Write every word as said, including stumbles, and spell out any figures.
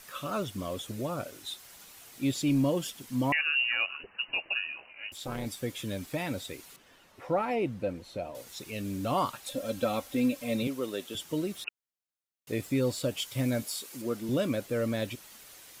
cosmos was. You see, most modern science fiction and fantasy pride themselves in not adopting any religious beliefs. They feel such tenets would limit their imagination.